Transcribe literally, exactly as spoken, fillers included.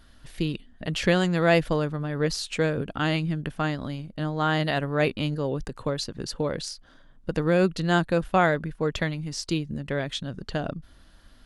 feet, and trailing the rifle over my wrist strode, eyeing him defiantly, in a line at a right angle with the course of his horse. But the rogue did not go far before turning his steed in the direction of the tub.